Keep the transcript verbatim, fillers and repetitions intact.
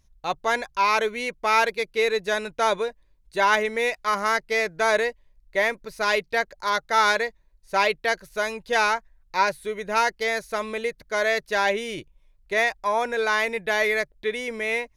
अपन आरवी पार्क केर जनतब, जाहिमे अहाँकेँ दर, कैम्पसाइटक आकार, साइटक सङ्ख्या आ सुविधाकेँ सम्मिलित करय चाही, केँ ऑनलाइन डायरेक्टरीमे